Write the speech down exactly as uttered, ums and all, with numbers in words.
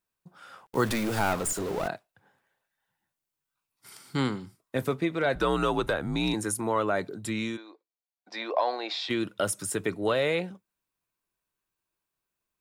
or do you have a silhouette? Hmm. And for people that don't know what that means, it's more like, do you do you only shoot a specific way?